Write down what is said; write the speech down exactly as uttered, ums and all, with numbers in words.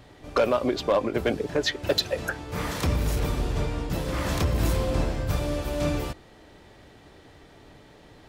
Karena ambil sebab boleh pendekkan sikit ajaib.